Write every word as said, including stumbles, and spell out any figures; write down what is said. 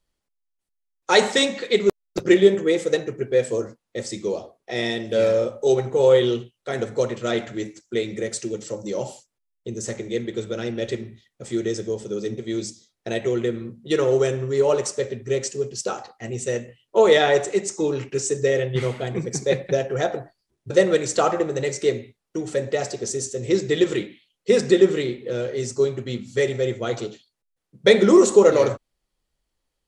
I think it was a brilliant way for them to prepare for F C Goa. And uh, Owen Coyle kind of got it right with playing Greg Stewart from the off in the second game, because when I met him a few days ago for those interviews, and I told him, you know, when we all expected Greg Stewart to start, and he said, oh yeah, it's it's cool to sit there and, you know, kind of expect that to happen. But then when he started him in the next game, two fantastic assists, and his delivery, his delivery uh, is going to be very, very vital. Bengaluru scored a lot of